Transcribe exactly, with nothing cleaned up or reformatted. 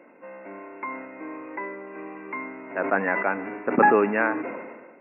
Saya tanyakan, sebetulnya